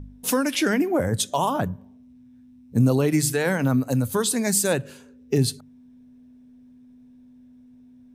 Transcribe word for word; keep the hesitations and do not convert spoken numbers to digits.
furniture anywhere. It's odd. And the lady's there, and I'm, and the first thing I said is,